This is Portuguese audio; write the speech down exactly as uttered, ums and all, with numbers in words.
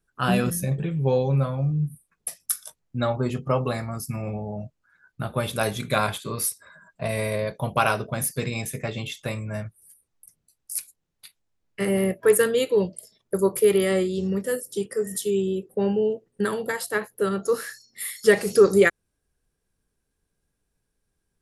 Ah, eu Uhum. sempre vou, não, não vejo problemas no, na quantidade de gastos, é, comparado com a experiência que a gente tem, né? É, pois, amigo, eu vou querer aí muitas dicas de como não gastar tanto, já que tu